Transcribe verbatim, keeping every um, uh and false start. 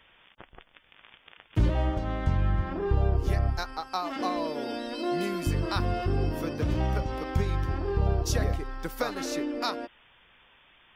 Yeah, uh, uh, uh, oh, music, ah, uh, for the p- p- people. Check yeah. it, the fellowship, ah. Uh.